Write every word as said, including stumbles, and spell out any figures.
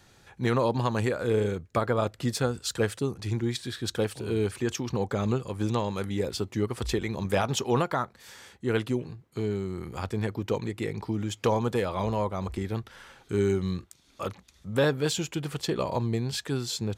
Nævner Oppenheimer her øh, Bhagavad Gita, skriftet, det hinduistiske skrift, øh, flere tusind år gammel, og vidner om, at vi altså dyrker fortællingen om verdens undergang i religion. Øh, har den her guddommelige regering kunne udløse dommedag og Ragnarok og Armageddon. Øh, og hvad, hvad synes du, det fortæller om menneskets